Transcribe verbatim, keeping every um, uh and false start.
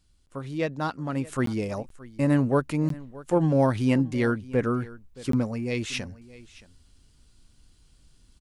for he had not money for Yale, and in working for more he endured bitter humiliation.